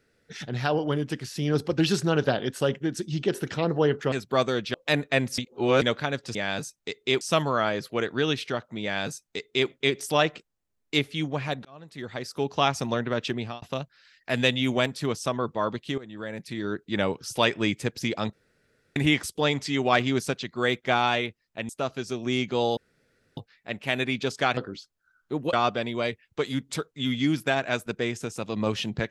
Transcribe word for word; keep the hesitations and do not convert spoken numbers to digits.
and how it went into casinos, but there's just none of that. It's like it's, he gets the convoy of drugs. His brother, and and you know, kind of to as it, it summarize what it really struck me as. It, it it's like if you had gone into your high school class and learned about Jimmy Hoffa, and then you went to a summer barbecue and you ran into your, you know, slightly tipsy uncle, and he explained to you why he was such a great guy and stuff is illegal, and Kennedy just got hookers job anyway, but you you use that as the basis of a motion picture.